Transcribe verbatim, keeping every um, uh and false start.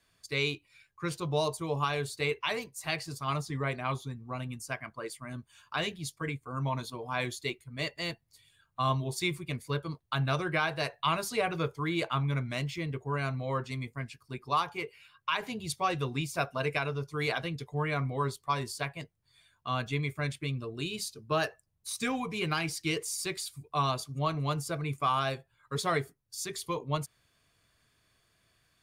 State, crystal ball to Ohio State. I think Texas, honestly, right now is running in second place for him. I think he's pretty firm on his Ohio State commitment. Um, we'll see if we can flip him. Another guy that, honestly, out of the three I'm going to mention, Daquarion Moore, Jamie French, and Khaleke Lockett, I think he's probably the least athletic out of the three. I think Daquarion Moore is probably the second, uh, Jamie French being the least, but still would be a nice get. Six, uh, one, one seventy-five, or sorry, six foot one.